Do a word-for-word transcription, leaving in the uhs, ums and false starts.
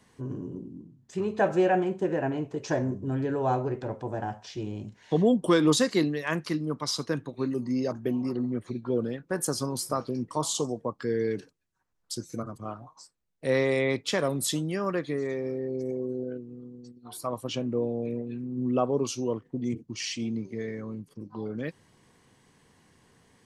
mm, finita veramente, veramente, cioè non glielo auguri, però poveracci. Comunque, lo sai che il- anche il mio passatempo, quello di abbellire il mio furgone? Pensa, sono stato in Kosovo qualche settimana fa e c'era un signore che mm, stava facendo un lavoro su alcuni cuscini che ho in furgone